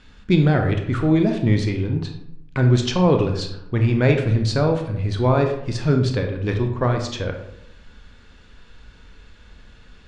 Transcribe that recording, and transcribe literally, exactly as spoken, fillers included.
been married before he left New Zealand, and was childless when he made for himself and his wife his homestead at Little Christchurch.